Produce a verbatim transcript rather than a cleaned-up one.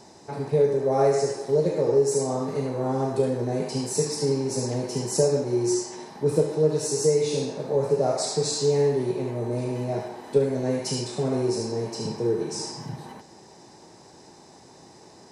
Compared the rise of political Islam in Iran during the nineteen sixties and nineteen seventies with the politicization of Orthodox Christianity in Romania during the nineteen twenties and nineteen thirties.